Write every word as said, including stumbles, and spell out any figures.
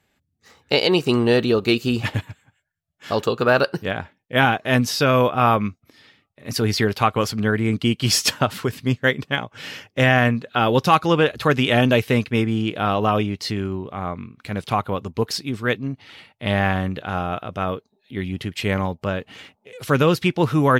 Anything nerdy or geeky, I'll talk about it. Yeah, yeah. And so, um, and so he's here to talk about some nerdy and geeky stuff with me right now. And uh, we'll talk a little bit toward the end, I think, maybe uh, allow you to um, kind of talk about the books that you've written and uh, about your YouTube channel. But for those people who are